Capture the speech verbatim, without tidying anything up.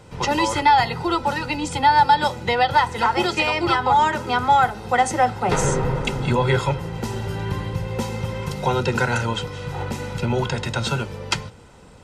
Yo no hice nada, le juro por Dios que no hice nada malo, de verdad, se lo juro, se lo juro. Mi amor, por... mi amor, por hacerlo al juez. ¿Y vos, viejo? ¿Cuándo te encargas de vos? ¿No me gusta que estés tan solo?